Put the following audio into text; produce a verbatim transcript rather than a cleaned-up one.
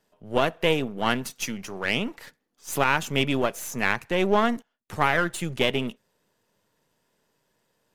what they want to drink, slash maybe what snack they want prior to getting